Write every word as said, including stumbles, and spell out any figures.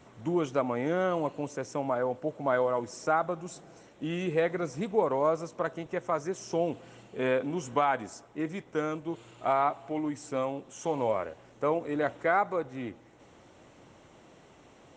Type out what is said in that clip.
duas da manhã, uma concessão maior, um pouco maior aos sábados e regras rigorosas para quem quer fazer som eh, nos bares, evitando a poluição sonora. Então, ele acaba de